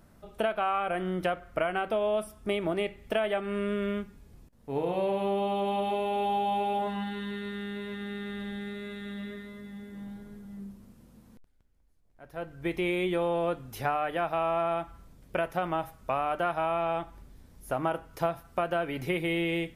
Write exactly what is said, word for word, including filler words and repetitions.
पुत्रकारञ्च प्रणतोऽस्मि मुनित्रयम्। ॐ अथ द्वितीयोऽध्यायः। प्रथमः पादः। समर्थः पदविधिः।